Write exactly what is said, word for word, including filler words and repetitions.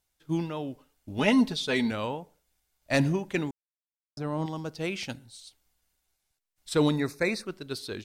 who know when to say no, and who can recognize their own limitations. So when you're faced with the decision,